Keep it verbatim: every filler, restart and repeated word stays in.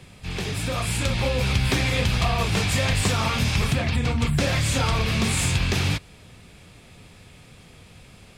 It's the simple fear of rejection, reflecting on reflections.